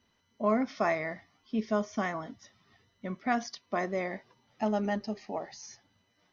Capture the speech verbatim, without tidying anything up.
or of fire, he fell silent, impressed by their elemental force.